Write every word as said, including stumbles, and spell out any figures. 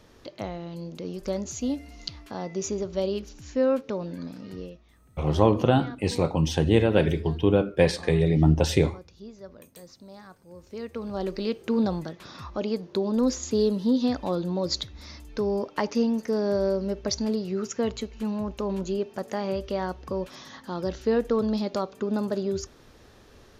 and you can see uh, this is a very fair tone. ये resoldre és la consellera d'Agricultura, Pesca i Alimentació. बहुत ही ज़बरदस्त. मैं आपको fair tone वालों के लिए टू नंबर, और ये दोनों सेम ही हैं ऑलमोस्ट. तो आई थिंक uh, मैं पर्सनली यूज़ कर चुकी हूँ, तो मुझे ये पता है कि आपको अगर फेयर टोन में है तो आप टू नंबर यूज़